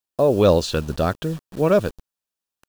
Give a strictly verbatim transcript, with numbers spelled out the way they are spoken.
"Oh, well," said the doctor, "what of it?"